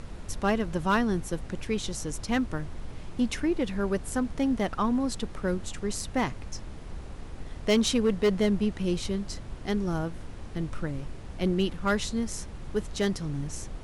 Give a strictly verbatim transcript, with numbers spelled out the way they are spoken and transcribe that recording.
In spite of the violence of Patricius's temper, he treated her with something that almost approached respect. Then she would bid them be patient and love and pray, and meet harshness with gentleness